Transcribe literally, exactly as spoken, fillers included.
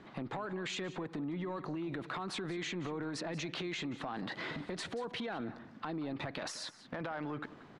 in partnership with the New York League of Conservation Voters Education Fund. It's four p m I'm Ian Peckus. And I'm Luke